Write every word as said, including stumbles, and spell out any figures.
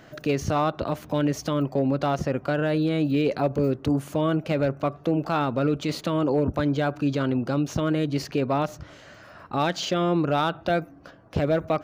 के साथ अफ़गानिस्तान को मुतासर कर रही हैं। ये अब तूफ़ान खैबर पख्तूनख्वा, बलूचिस्तान और पंजाब की जानिब गमसान है, जिसके बाद आज शाम रात तक खैबर